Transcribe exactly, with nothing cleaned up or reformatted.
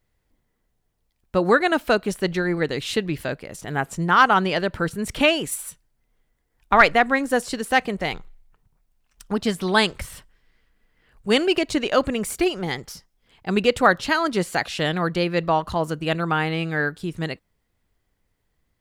But we're going to focus the jury where they should be focused, and that's not on the other person's case. All right, that brings us to the second thing, which is length. When we get to the opening statement and we get to our challenges section, or David Ball calls it the undermining, or Keith Minnick,